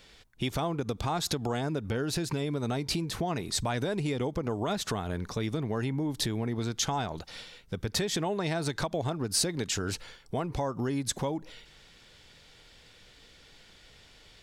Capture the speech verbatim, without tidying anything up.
He founded the pasta brand that bears his name in the nineteen twenties. By then, he had opened a restaurant in Cleveland where he moved to when he was a child. The petition only has a couple hundred signatures. One part reads, quote,